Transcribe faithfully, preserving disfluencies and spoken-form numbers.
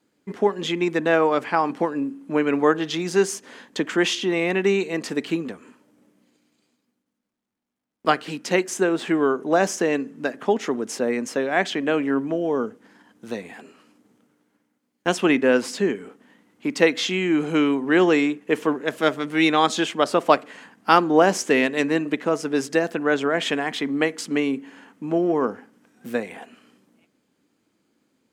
importance you need to know of how important women were to Jesus, to Christianity, and to the kingdom. Like he takes those who are less than, that culture would say, and say, actually, no, you're more than. That's what he does too. He takes you who really, if, we're, if I'm being honest just for myself, like I'm less than, and then because of his death and resurrection actually makes me more than.